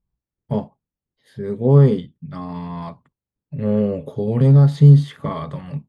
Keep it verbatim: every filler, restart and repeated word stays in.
あ、すごいな。もうこれが紳士かと思っ